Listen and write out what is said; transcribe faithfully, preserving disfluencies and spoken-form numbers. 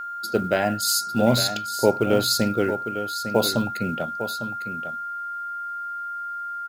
the band's the most band's popular most single, popular single Possum Kingdom. Possum Kingdom.